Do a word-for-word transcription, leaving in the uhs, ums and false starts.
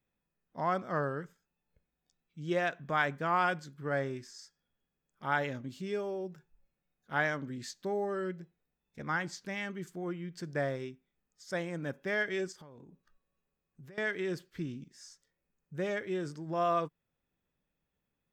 on earth, yet by God's grace, I am healed, I am restored, and I stand before you today saying that there is hope, there is peace, there is love.